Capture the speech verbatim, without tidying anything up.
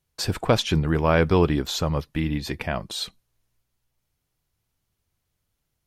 have questioned the reliability of some of Beattie's accounts.